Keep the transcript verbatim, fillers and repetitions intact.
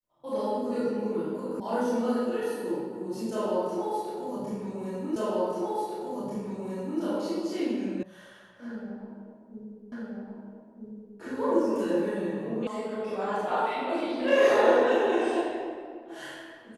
어 나도 그게 궁금해. 그 그 말을 중간에 끊을 수도 없고 진짜 막 스마트 토커 같은 경우에는 혼자 막 스마트 토커 같은 경우에는 혼자 막 심취해 있는데 그거는 진짜 애매해요. "우리 아직 그렇게 말하지 마." 막 이러니까.